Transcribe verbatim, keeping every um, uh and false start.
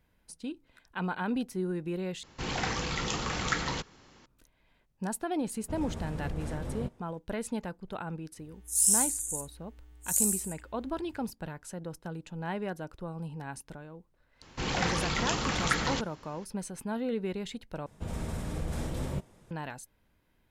a má ambíciu ju vyriešiť. Nastavenie systému štandardizácie malo presne takúto ambíciu. Nájsť spôsob, akým by sme k odborníkom z praxe dostali čo najviac aktuálnych nástrojov. Takže za krátky čas troch rokov sme sa snažili vyriešiť problém naraz.